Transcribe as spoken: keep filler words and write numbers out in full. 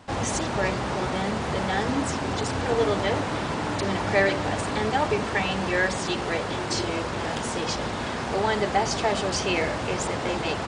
The secret will then, the nuns just put a little note doing a prayer request, and they'll be praying your secret into manifestation. But one of the best treasures here is that they make